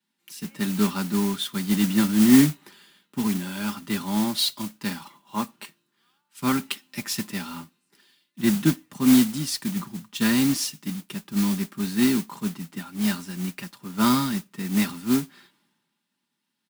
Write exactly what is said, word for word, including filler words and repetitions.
C'est Eldorado, soyez les bienvenus pour une heure d'errance en terre rock, folk, et cetera. Les deux premiers disques du groupe James, délicatement déposés au creux des dernières années quatre-vingts, étaient nerveux,